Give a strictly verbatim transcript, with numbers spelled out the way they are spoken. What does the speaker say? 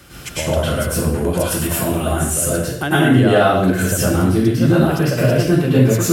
Sportredaktion beobachtet die Formel eins seit einigen Jahren. Christian Hanke, mit dieser Nachricht gerechnet, der Wechsel